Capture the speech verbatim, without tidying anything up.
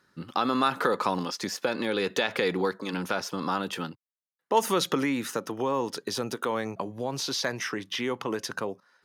I'm a macroeconomist who spent nearly a decade working in investment management. Both of us believe that the world is undergoing a once-a-century geopolitical